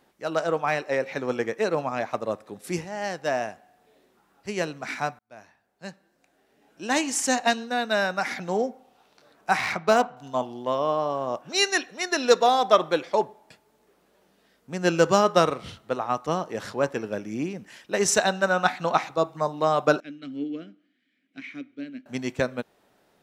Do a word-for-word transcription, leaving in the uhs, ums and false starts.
يلا اقروا معايا الآية الحلوة اللي جاية، اقروا معايا حضراتكم. في هذا هي المحبة، ليس أننا نحن أحببنا الله. مين مين اللي بادر بالحب؟ مين اللي بادر بالعطاء يا اخواتي الغاليين؟ ليس أننا نحن أحببنا الله بل أنه هو أحبنا. مين يكمل؟